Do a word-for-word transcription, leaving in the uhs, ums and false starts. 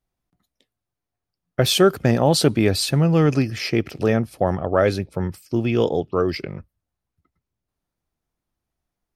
A cirque may also be a similarly shaped landform arising from fluvial erosion.